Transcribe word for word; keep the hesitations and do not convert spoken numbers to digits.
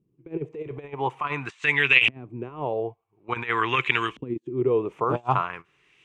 if they'd have been able to find the singer they have now when they were looking to replace Udo the first yeah. time.